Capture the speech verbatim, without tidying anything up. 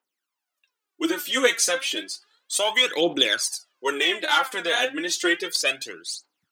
With a few exceptions, Soviet oblasts were named after their administrative centers.